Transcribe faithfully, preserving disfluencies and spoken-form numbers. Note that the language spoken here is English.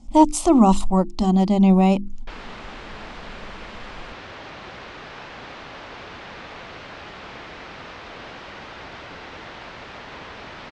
That's the rough work done at any rate.